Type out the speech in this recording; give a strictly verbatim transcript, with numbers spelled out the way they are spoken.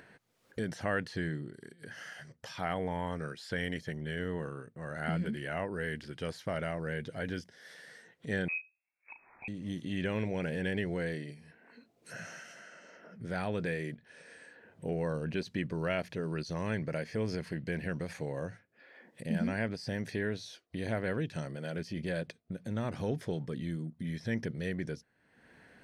It's hard to pile on or say anything new or or add to Mhm. the outrage, the justified outrage. I just and y y you don't wanna in any way validate or just be bereft or resigned, but I feel as if we've been here before, and I Mhm. have the same fears you have every time, and that is you get n not hopeful, but you you think that maybe the